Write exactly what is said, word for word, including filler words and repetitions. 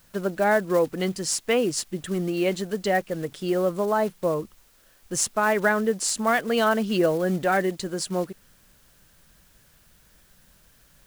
to the guard rope and into space between the edge of the deck and the keel of the lifeboat. The spy rounded smartly on a heel and darted to the smoking...